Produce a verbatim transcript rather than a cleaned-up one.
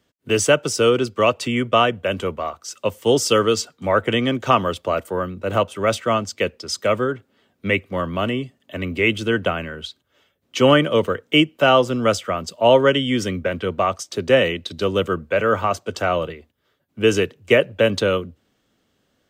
This episode is brought to you by Bento Box, a full-service marketing and commerce platform that helps restaurants get discovered, make more money, and engage their diners. Join over eight thousand restaurants already using Bento Box today to deliver better hospitality. Visit get bento